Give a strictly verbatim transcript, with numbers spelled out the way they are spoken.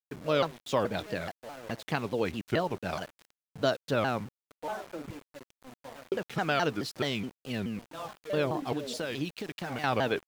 well, I'm sorry about that. That's kind of the way he felt about it. But um, he could have come out of this thing in, well, I would say he could have come out of it